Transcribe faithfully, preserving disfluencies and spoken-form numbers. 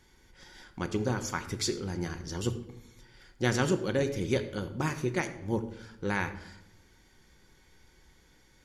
mà chúng ta phải thực sự là nhà giáo dục. Nhà giáo dục ở đây thể hiện ở ba khía cạnh. Một là